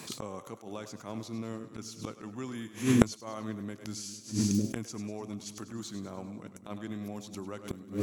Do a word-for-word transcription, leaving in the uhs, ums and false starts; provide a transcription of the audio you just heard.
uh, a couple of likes and comments in there. It's like it really inspired me to make this into more than just producing now. I'm getting more into directing.